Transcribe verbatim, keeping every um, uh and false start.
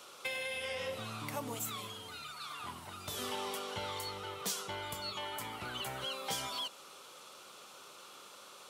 Come with me.